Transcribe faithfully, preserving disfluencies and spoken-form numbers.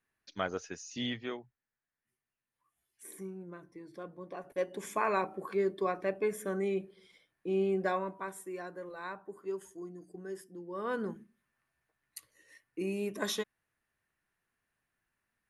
mais acessível. Sim, Matheus, tá bom até tu falar, porque eu tô até pensando em, em dar uma passeada lá, porque eu fui no começo do ano e tá chegando